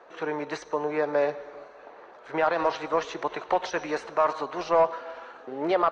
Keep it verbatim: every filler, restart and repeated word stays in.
którymi dysponujemy w miarę możliwości, bo tych potrzeb jest bardzo dużo. Nie ma